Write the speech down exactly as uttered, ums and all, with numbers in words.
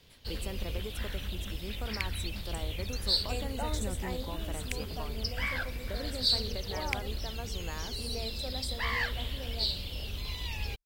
Pri Centre vedecko-technických informácií, ktorá je vedúcou organizačného týmu konferencie Point. Dobrý deň, pani Bednárová, vítam vás u nás.